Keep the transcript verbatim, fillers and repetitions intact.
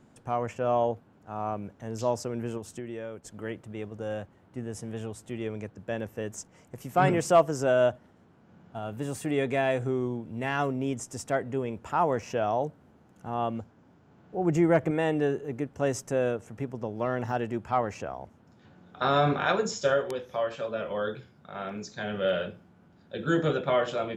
PowerShell, um, and is also in Visual Studio. It's great to be able to do this in Visual Studio and get the benefits. If you find mm. yourself as a, a Visual Studio guy who now needs to start doing PowerShell, um, what would you recommend a, a good place to, for people to learn how to do PowerShell? Um, I would start with PowerShell dot org. Um, it's kind of a, a group of the PowerShell